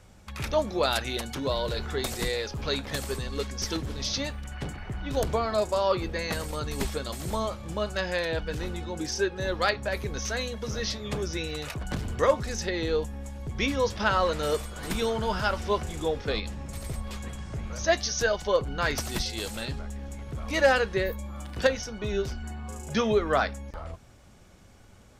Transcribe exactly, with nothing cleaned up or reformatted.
Don't go out here and do all that crazy ass play pimping and looking stupid and shit. You're gonna burn off all your damn money within a month, month and a half, and then you're gonna be sitting there right back in the same position you was in, broke as hell, bills piling up, and you don't know how the fuck you gonna pay them. Set yourself up nice this year, man. Get out of debt, pay some bills, do it right.